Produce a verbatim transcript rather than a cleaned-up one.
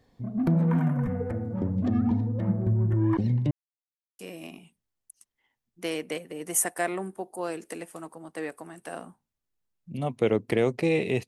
que de, de, de, de sacarlo un poco del teléfono, como te había comentado. No, pero creo que es-